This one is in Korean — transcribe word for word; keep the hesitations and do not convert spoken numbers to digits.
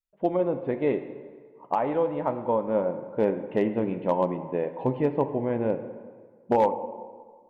보면은 되게 아이러니한 거는 그 개인적인 경험인데, 거기에서 보면은 뭐